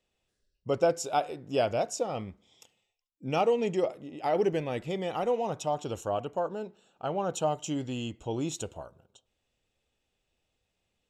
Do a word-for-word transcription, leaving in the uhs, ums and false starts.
But that's, I, yeah, that's, um, not only do I, I would have been like, hey man, I don't want to talk to the fraud department. I want to talk to the police department.